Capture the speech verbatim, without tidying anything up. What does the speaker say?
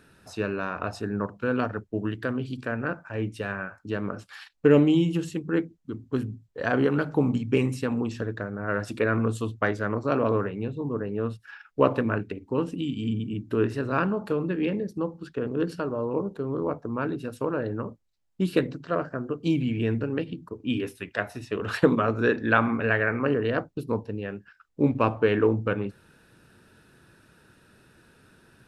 hacia la, hacia el norte de la República Mexicana, hay ya, ya más. Pero a mí yo siempre, pues, había una convivencia muy cercana, así que eran nuestros paisanos salvadoreños, hondureños, guatemaltecos, y, y, y tú decías, ah, no, ¿que dónde vienes? No, pues que vengo de El Salvador, que vengo de Guatemala, y decías, órale, ¿no? Y gente trabajando y viviendo en México. Y estoy casi seguro que más de la, la gran mayoría, pues no tenían un papel o un permiso